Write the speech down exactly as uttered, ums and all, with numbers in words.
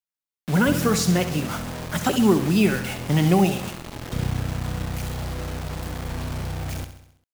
When I first met you, I thought you were weird and annoying.